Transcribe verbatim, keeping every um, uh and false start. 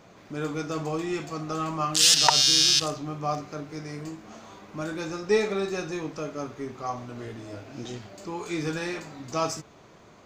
मेरे को कहता भाई ये पंद्रह मांग रहा, दस दे दो, दस में बात करके देख लूँ। मैंने कहा चल देख ले जैसे होता करके काम निबेड़िया। तो इसने दस